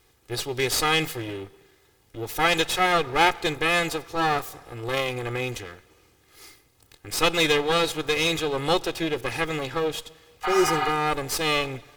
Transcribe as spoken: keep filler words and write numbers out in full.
This will be a sign for you. You will find a child wrapped in bands of cloth and laying in a manger." And suddenly there was with the angel a multitude of the heavenly host, praising God and saying,